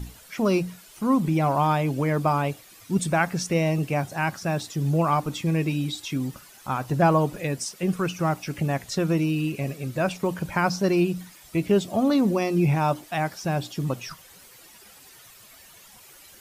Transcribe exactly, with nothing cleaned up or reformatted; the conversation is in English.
Actually, through B R I, whereby Uzbekistan gets access to more opportunities to uh, develop its infrastructure connectivity and industrial capacity, because only when you have access to mature